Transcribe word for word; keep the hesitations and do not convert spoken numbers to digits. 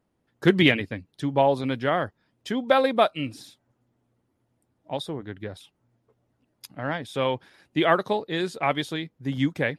Could be anything. Two balls in a jar. Two belly buttons. Also a good guess. All right. So the article is obviously the U K.